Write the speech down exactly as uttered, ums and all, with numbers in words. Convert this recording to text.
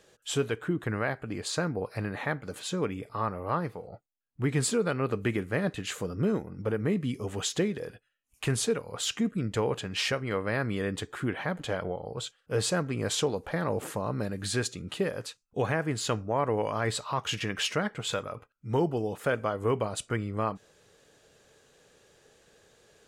so that the crew can rapidly assemble and inhabit the facility on arrival. We consider that another big advantage for the Moon, but it may be overstated. Consider scooping dirt and shoving or ramming it into crude habitat walls, assembling a solar panel from an existing kit, or having some water or ice oxygen extractor set up, mobile or fed by robots bringing raw